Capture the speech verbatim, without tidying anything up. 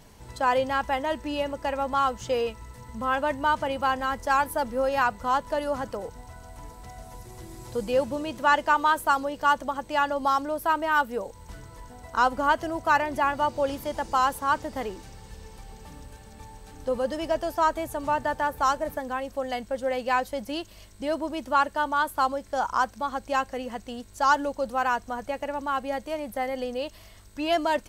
ચારેયના panel PM કરવામાં આવશે। ભાણવડમાં પરિવારના ચાર સભ્યોએ આપઘાત કર્યો હતો। તો દેવભૂમિ દ્વારકામાં સામૂહિક આત્મહત્યાનો મામલો સામે આવ્યો। આપઘાતનું કારણ જાણવા પોલીસે તપાસ હાથ ધરી। तो વધુ વિગતો સાથે સંવાદદાતા સાગર સંઘાણી ફોન લાઈન પર જોડાઈ ગયા છે। જી, દેવભૂમિ દ્વારકામાં સામૂહિક આત્મહત્યા કરી હતી, ચાર લોકો દ્વારા આત્મહત્યા કરવામાં આવી હતી અને જેને લઈને પીએમ